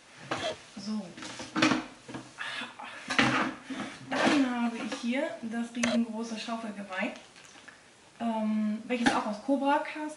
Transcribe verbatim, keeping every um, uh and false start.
So. Dann habe ich hier das riesengroße Schaufelgeweih, ähm, welches auch aus Cobra Cast